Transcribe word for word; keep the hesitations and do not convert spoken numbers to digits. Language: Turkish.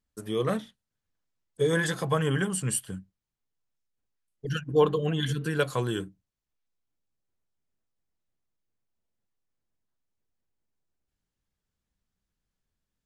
diyorlar. Ve öylece kapanıyor biliyor musun üstü? O çocuk orada onu yaşadığıyla kalıyor.